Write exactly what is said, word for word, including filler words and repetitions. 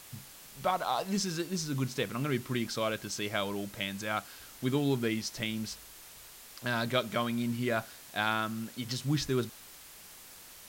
But uh, this is a, this is a good step, and I'm going to be pretty excited to see how it all pans out with all of these teams uh, got going in here. Um, you just wish there was